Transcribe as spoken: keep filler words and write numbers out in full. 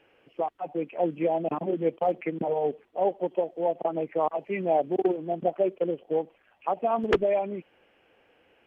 ساعات الجي عمودي بايكن أو أو قطع قوات عنا كعاتينا بو منطقة تلسكوب حتى عملوا بياني